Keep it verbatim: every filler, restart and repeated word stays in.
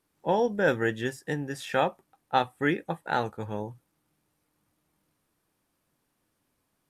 All beverages in this shop are free of alcohol.